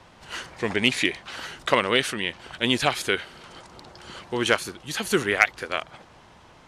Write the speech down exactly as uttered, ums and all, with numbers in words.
from beneath you, coming away from you, and you'd have to, what would you have to do? You'd have to react to that.